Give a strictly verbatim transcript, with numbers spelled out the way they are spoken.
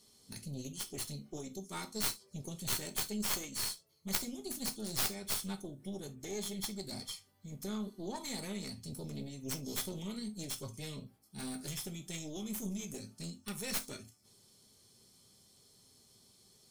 Aracnídeos, pois tem oito patas, enquanto insetos têm seis. Mas tem muita influência dos insetos na cultura desde a antiguidade. Então, o Homem-Aranha tem como inimigos um mosca humana e o escorpião. A gente também tem o Homem-Formiga, tem a Vespa.